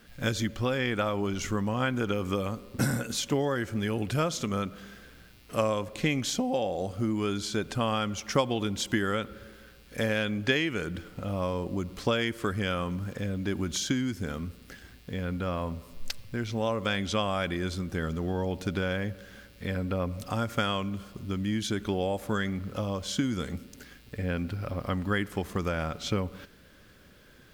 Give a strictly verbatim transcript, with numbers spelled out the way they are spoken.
As you played, I was reminded of the story from the Old Testament of King Saul, who was at times troubled in spirit, and David uh, would play for him, and it would soothe him. And um, there's a lot of anxiety, isn't there, in the world today? And um, I found the musical offering uh, soothing, and uh, I'm grateful for that. So